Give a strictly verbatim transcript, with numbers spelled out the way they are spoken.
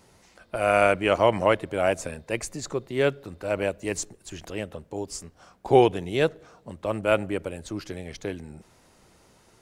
Wir haben heute bereits einen Text diskutiert und der wird jetzt zwischen Trient und Bozen koordiniert und dann werden wir bei den zuständigen Stellen